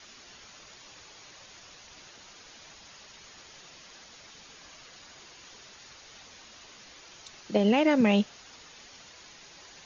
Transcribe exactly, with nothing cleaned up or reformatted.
Đến lết à mày?